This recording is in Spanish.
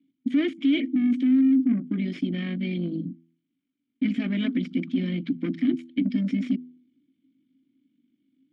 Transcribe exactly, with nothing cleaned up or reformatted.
¿Sabes qué? Me está dando como curiosidad el, el saber la perspectiva de tu podcast. Entonces, sí,